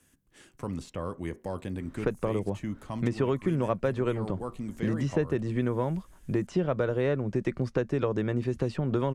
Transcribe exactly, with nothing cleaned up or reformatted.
Faites par le roi. Mais ce recul n'aura pas duré longtemps. Les dix-sept et dix-huit novembre, des tirs à balles réelles ont été constatés lors des manifestations devant